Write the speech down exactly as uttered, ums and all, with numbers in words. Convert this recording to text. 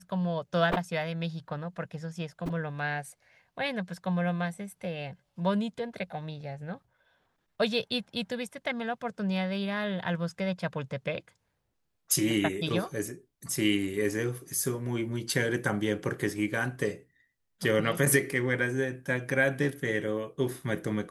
como toda la Ciudad de México, ¿no? Porque eso sí es como lo más, bueno, pues como lo más, este, bonito entre comillas, ¿no? Oye, ¿y, y tuviste también la oportunidad de ir al, al bosque de Chapultepec, el Sí, castillo? uf, ese, sí, ese estuvo muy, muy chévere también porque es gigante. Yo no Ok. pensé que fuera a ser tan grande, pero uf, me tomé